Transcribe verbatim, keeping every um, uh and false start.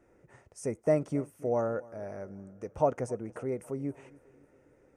to say thank you for um, the podcast that we create for you.